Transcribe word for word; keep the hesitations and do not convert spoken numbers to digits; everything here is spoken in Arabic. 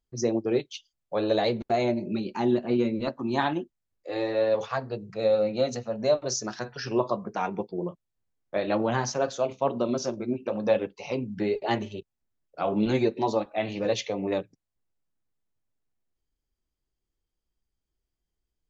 زي مودريتش، ولا لعيب ايا ايا يكن يعني. آه، وحقق آه، جائزه فرديه بس ما خدتوش اللقب بتاع البطوله. فلو انا هسالك سؤال فرضا مثلا، بان انت مدرب تحب انهي، او من وجهه نظرك انهي، بلاش كمدرب.